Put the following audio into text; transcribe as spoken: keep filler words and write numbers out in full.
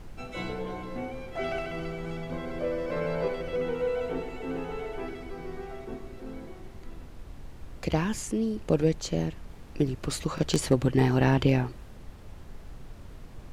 Krásný podvečer, milí posluchači Svobodného rádia.